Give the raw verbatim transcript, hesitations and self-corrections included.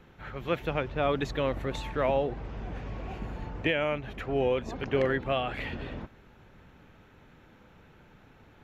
I've left the hotel, just going for a stroll down towards Midori Park.